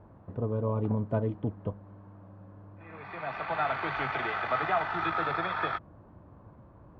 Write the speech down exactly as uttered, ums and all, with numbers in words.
proverò a rimontare il tutto. Insieme a Saponara, questo è il tridente, ma vediamo più dettagliatamente